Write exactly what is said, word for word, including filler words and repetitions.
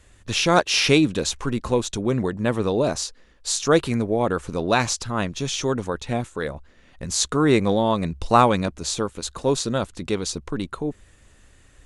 The shot shaved us pretty close to windward nevertheless, striking the water for the last time just short of our taffrail, and scurrying along and plowing up the surface close enough to give us a pretty cool